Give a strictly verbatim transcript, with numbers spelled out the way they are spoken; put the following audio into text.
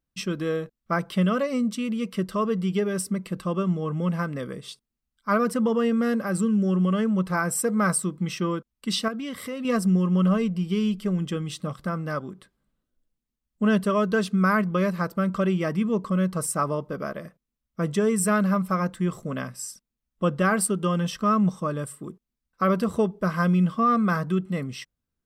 شده و کنار انجیل یک کتاب دیگه به اسم کتاب مرمون هم نوشت. البته بابای من از اون مرمونای متعصب محسوب میشد که شبیه خیلی از مرمونهای دیگه‌ای که اونجا میشناختم نبود. اون اعتقاد داشت مرد باید حتما کار یدی بکنه تا ثواب ببره و جای زن هم فقط توی خونه است. با درس و دانشگاه هم مخالف بود. البته خب به همینها هم محدود نمیشه.